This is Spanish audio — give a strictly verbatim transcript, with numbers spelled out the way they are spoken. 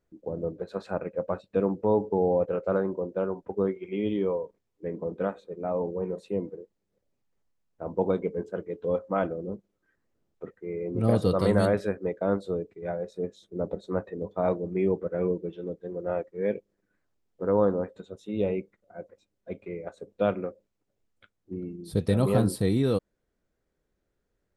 Cuando empezás a recapacitar un poco o a tratar de encontrar un poco de equilibrio, le encontrás el lado bueno siempre. Tampoco hay que pensar que todo es malo, ¿no? Porque en mi No, caso también a totalmente. veces me canso de que a veces una persona esté enojada conmigo por algo que yo no tengo nada que ver. Pero bueno, esto es así, hay, hay que hay que aceptarlo. Y ¿Se te enojan también, seguido?